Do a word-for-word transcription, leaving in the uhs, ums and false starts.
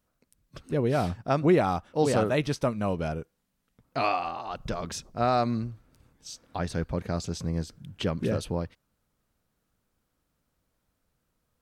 Yeah, we are. Um, we are. Also, we are. They just don't know about it. Ah, dogs. Um, I S O podcast listening has jumped. Yeah. That's why.